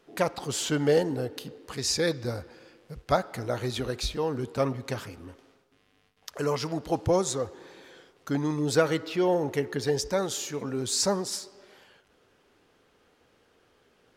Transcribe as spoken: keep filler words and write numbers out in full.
quatre semaines qui précèdent Pâques, la résurrection, le temps du carême. Alors je vous propose que nous nous arrêtions quelques instants sur le sens